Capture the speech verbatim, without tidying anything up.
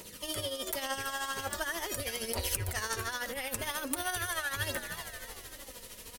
காரணமாய்